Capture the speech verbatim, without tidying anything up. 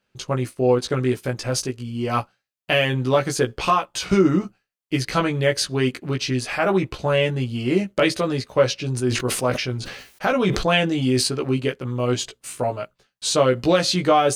twenty-four. It's going to be a fantastic year. And like I said, part two is coming next week, which is how do we plan the year based on these questions, these reflections? How do we plan the year so that we get the most from it? So bless you guys.